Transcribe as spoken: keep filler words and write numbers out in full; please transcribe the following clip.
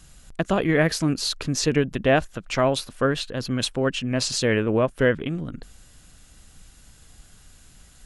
I thought your Excellence considered the death of Charles the First as a misfortune necessary to the welfare of England.